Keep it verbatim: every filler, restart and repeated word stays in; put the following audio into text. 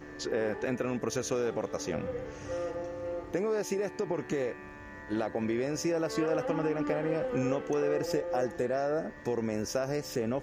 eh, entra en un proceso de deportación. Tengo que decir esto porque la convivencia de la ciudad de Las Palmas de Gran Canaria no puede verse alterada por mensajes xenófobos